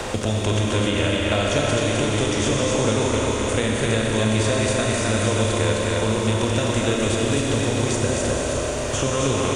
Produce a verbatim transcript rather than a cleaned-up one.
Punto tuttavia, al centro di tutto ci sono ancora loro, Frank e Amisari Stanislas Lobotka, colonne importanti dello studento conquistato. Sono loro